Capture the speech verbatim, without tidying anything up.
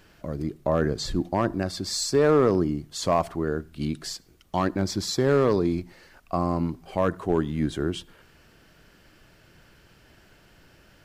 are the artists who aren't necessarily software geeks, aren't necessarily um, hardcore users,